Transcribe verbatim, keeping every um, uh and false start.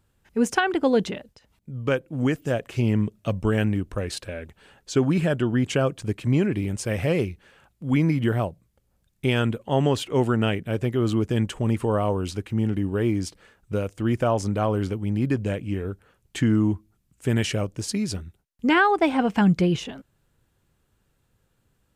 It was time to go legit. But with that came a brand new price tag. So we had to reach out to the community and say, hey, we need your help. And almost overnight, I think it was within twenty-four hours, the community raised the three thousand dollars that we needed that year to finish out the season. Now they have a foundation.